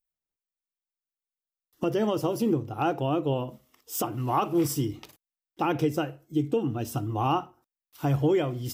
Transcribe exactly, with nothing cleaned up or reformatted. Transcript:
或者我首先同大家講一個神話故事，但其實亦都唔係神話，係好有意思。